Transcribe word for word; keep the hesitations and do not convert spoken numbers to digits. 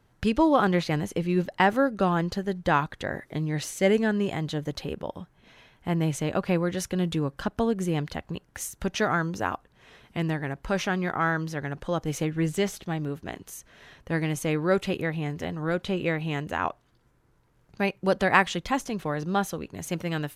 People will understand this. If you've ever gone to the doctor and you're sitting on the edge of the table and they say, okay, we're just going to do a couple exam techniques. Put your arms out. And they're going to push on your arms. They're going to pull up. They say, resist my movements. They're going to say, rotate your hands in, rotate your hands out. Right? What they're actually testing for is muscle weakness. Same thing on the